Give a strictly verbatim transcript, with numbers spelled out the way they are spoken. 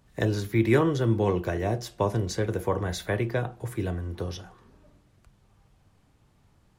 Els virions embolcallats poden ser de forma esfèrica o filamentosa.